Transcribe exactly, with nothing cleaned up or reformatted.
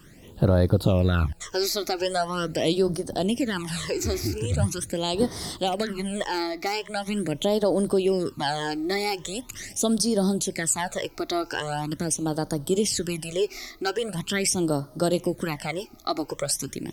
रहेको छ होला। हजुर श्रोतावृन्द, अब यो गीत निकै राम्रो रहेछ, सुनिरहँ जस्तो लाग्यो। र अब गायक नवीन भट्टराई र उनको यो नयाँ गीत सम्झिरहन्छुका साथ एकपटक नेपाल संवाददाता गिरीश सुवेदीले नवीन भट्टराईसँग गरेको कुराकानी अबको प्रस्तुतिमा।